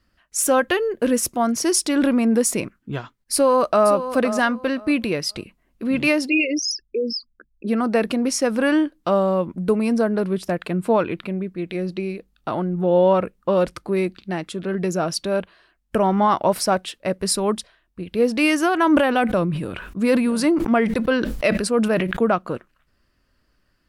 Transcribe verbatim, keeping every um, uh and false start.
certain responses still remain the same. Yeah. So, uh, so for example, uh, P T S D. P T S D is, is you know, there can be several uh, domains under which that can fall. It can be P T S D on war, earthquake, natural disaster, trauma of such episodes. P T S D is an umbrella term here. We are using multiple episodes where it could occur.